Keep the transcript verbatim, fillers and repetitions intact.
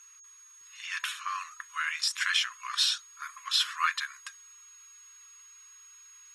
He had found where his treasure was and was frightened.